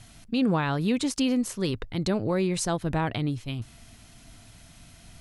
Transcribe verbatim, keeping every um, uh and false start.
Meanwhile, you just eat and sleep and don't worry yourself about anything.